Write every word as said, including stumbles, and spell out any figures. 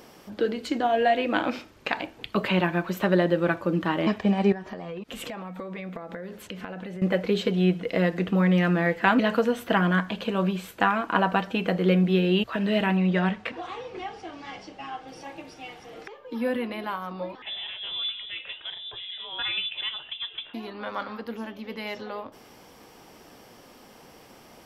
dodici dollari, ma ok. Ok raga, questa ve la devo raccontare. È appena arrivata lei, che si chiama Robin Roberts, che fa la presentatrice di uh, Good Morning America. E la cosa strana è che l'ho vista alla partita dell'N B A quando era a New York. Io René la amo. Film, ma non vedo l'ora di vederlo.